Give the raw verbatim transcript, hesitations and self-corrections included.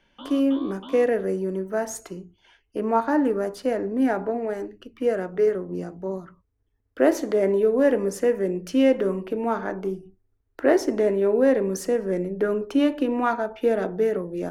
ki Makerere University i mwaka alip acel mia abongwen ki piero abiro wi aboro. President Yoweri Museveni tye dong ki mwaka adi? President Yoweri Museveni dong tye ki mwaka piero abiro wi